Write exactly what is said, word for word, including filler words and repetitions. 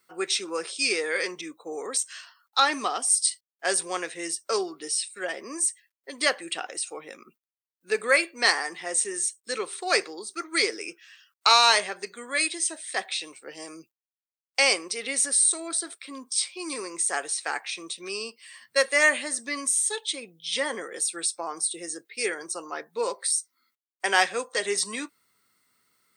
which you will hear in due course, I must, as one of his oldest friends, deputize for him. The great man has his little foibles, but really, I have the greatest affection for him, and it is a source of continuing satisfaction to me that there has been such a generous response to his appearance on my books, and I hope that his new